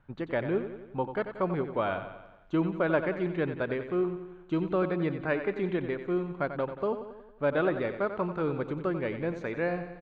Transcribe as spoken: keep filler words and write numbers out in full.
cho cả nước một cách không hiệu quả. Chúng phải là các chương trình tại địa phương. Chúng tôi đã nhìn thấy các chương trình địa phương hoạt động tốt, và đó là giải pháp thông thường mà chúng tôi nghĩ nên xảy ra.